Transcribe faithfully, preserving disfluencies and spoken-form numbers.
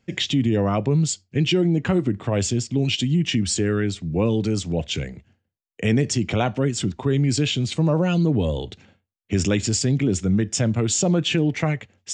six studio albums, and during the COVID crisis launched a YouTube series, World is Watching. In it, he collaborates with queer musicians from around the world. His latest single is the mid-tempo summer chill track,